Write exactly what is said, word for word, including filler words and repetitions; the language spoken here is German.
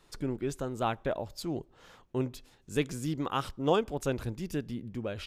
genug ist, dann sagt er auch zu. Und sechs, sieben, acht, neun Prozent Rendite, die du bei